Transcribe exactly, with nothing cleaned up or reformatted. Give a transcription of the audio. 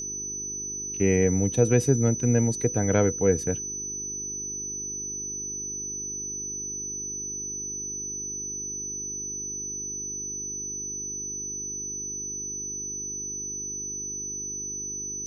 que muchas veces no entendemos qué tan grave puede ser.